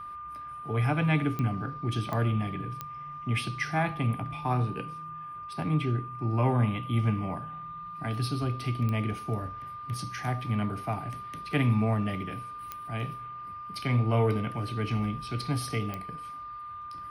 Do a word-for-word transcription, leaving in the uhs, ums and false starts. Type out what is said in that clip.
Well, we have a negative number, which is already negative, and you're subtracting a positive. So that means you're lowering it even more, right? This is like taking negative four and subtracting a number five. It's getting more negative, right? It's getting lower than it was originally, so it's going to stay negative.